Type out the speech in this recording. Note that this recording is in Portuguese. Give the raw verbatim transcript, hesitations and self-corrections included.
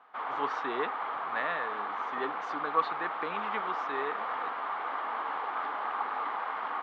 você, né? Se, ele- se o negócio depende de você,